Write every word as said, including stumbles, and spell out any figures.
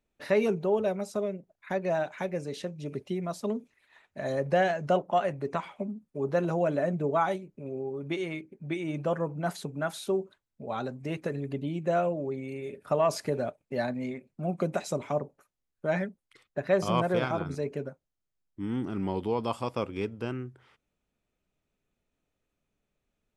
تخيل دولة مثلا حاجة حاجة زي شات جي بي تي مثلا. آه، ده ده القائد بتاعهم، وده اللي هو اللي عنده وعي، وبقي بقي يدرب نفسه بنفسه وعلى الداتا الجديدة، وخلاص كده يعني ممكن تحصل حرب. فاهم؟ تخيل اه سيناريو الحرب فعلا. زي كده. مم، الموضوع ده خطر جدا.